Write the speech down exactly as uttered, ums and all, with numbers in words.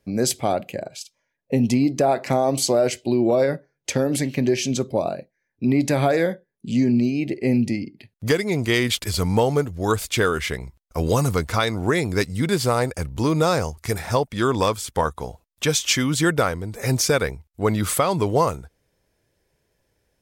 in this podcast. Indeed.com slash Blue Wire. Terms and conditions apply. Need to hire? You need Indeed. Getting engaged is a moment worth cherishing. A one-of-a-kind ring that you design at Blue Nile can help your love sparkle. Just choose your diamond and setting. When you've found the one,